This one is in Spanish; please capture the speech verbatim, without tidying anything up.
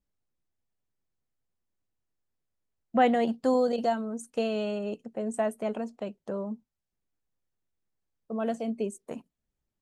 Bueno, y tú, digamos, ¿qué, qué pensaste al respecto? ¿Cómo lo sentiste?